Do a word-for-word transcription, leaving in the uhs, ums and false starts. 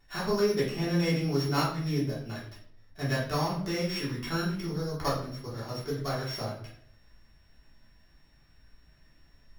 Happily, the cannonading was not renewed that night, and at dawn of day she returned to her apartments with her husband by her side.